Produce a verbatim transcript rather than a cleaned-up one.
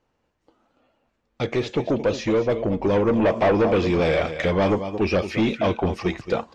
Aquesta ocupació va concloure amb la Pau de Basilea, que va posar fi al conflicte.